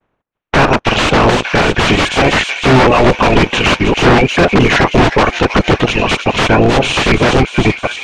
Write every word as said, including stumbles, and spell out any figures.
Cada persona que existeix en una localització única i això comporta que totes les parcel·les siguin úniques.